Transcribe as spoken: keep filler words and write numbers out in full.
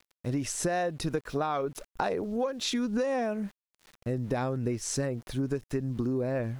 And he said to the clouds, I want you there. And down they sank through the thin blue air.